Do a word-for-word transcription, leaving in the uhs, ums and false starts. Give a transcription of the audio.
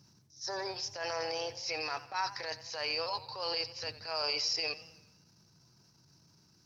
svim stanovnicima Pakraca i okolice, kao i svim